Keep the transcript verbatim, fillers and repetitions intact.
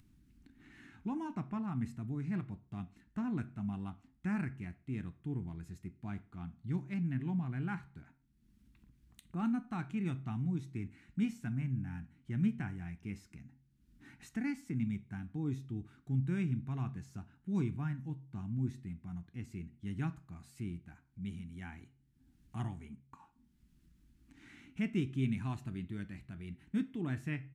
Lomalta palaamista voi helpottaa tallettamalla tärkeät tiedot turvallisesti paikkaan jo ennen lomalle lähtöä. Kannattaa kirjoittaa muistiin, missä mennään ja mitä jäi kesken. Stressi nimittäin poistuu, kun töihin palatessa voi vain ottaa muistiinpanot esiin ja jatkaa siitä, mihin jäi. Aro vinkkaa. Heti kiinni haastaviin työtehtäviin. Nyt tulee se,